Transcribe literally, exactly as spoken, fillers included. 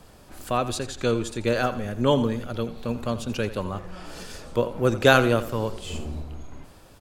Five or six goes to get out my head. Normally, I don't don't concentrate on that. But with Gary, I thought,